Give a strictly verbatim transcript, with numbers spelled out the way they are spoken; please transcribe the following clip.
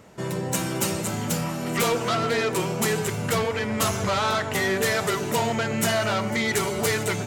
Float my level with the gold in my pocket. Every woman that I meet